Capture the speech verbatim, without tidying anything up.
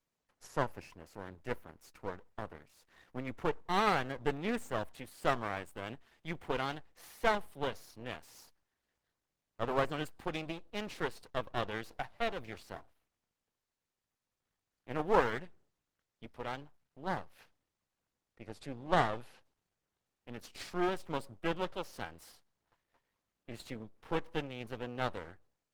selfishness or indifference toward others. When you put on the new self, to summarize then, you put on selflessness, otherwise known as putting the interest of others ahead of yourself. In a word, you put on love, because to love, in its truest, most biblical sense, is to put the needs of another